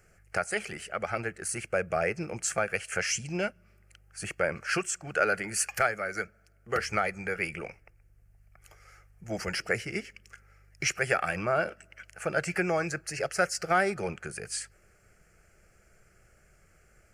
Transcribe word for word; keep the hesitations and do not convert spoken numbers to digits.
Tatsächlich aber handelt es sich bei beiden um zwei recht verschiedene, sich beim Schutzgut allerdings teilweise überschneidende Regelungen. Wovon spreche ich? Ich spreche einmal von Artikel neunundsiebzig Absatz drei Grundgesetz.